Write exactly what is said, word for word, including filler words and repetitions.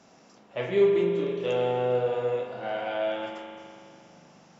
Have you been to the uh